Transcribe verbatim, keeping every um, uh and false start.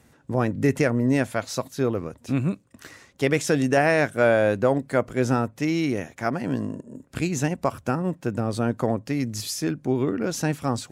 vont être déterminés à faire sortir le vote. Mm-hmm. Québec solidaire, euh, donc, a présenté quand même une prise importante dans un comté difficile pour eux, là, Saint-François.